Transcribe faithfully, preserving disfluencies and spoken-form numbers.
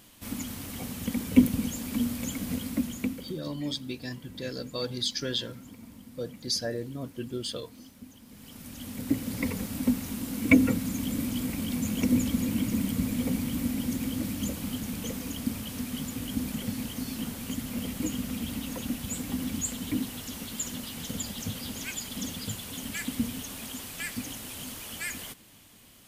He almost began to tell about his treasure, but decided not to do so.